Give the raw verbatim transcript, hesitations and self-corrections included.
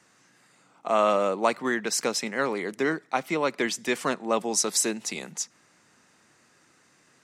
Uh, like we were discussing earlier, there I feel like there's different levels of sentience.